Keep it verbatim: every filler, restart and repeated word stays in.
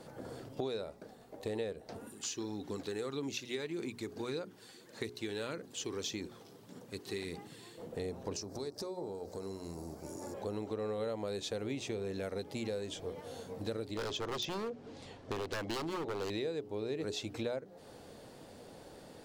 pueda tener su contenedor domiciliario y que pueda gestionar su residuo. Este, eh, por supuesto, con un, con un cronograma de servicio de la retira de esos, de retirar esos residuos, pero también digo con la idea de poder reciclar